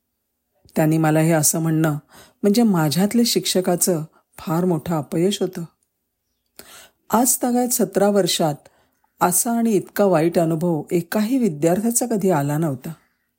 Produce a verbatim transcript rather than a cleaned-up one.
त्यांनी मला हे असं म्हणणं म्हणजे माझ्यातले शिक्षकाचं फार मोठं अपयश होतं. आज तागायत सतरा वर्षात असा आणि इतका वाईट अनुभव एकाही विद्यार्थ्याचा कधी आला नव्हता.